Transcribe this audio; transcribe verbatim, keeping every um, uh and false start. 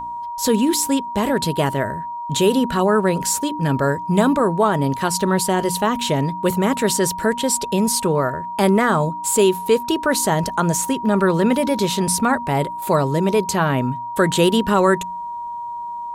so you sleep better together. J D Power ranks Sleep Number number one in customer satisfaction with mattresses purchased in-store. And now, save fifty percent on the Sleep Number Limited Edition Smart Bed for a limited time. For J D Power